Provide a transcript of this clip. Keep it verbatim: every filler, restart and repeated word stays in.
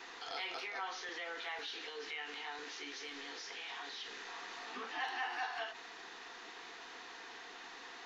And Carol says every time she goes downtown and sees him, he'll say, how's your mom?